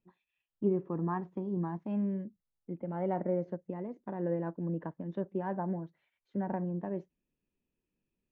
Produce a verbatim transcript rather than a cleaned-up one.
y de formarse, y más en el tema de las redes sociales para lo de la comunicación social, vamos, es una herramienta